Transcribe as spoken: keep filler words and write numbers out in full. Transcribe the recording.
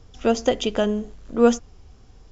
roasted chicken roast